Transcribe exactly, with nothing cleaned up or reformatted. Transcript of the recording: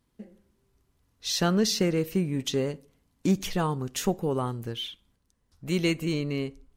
şanı şerefi yüce, ikramı çok olandır. Dilediğini